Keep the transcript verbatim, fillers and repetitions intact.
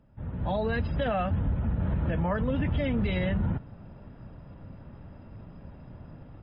all that stuff that Martin Luther King did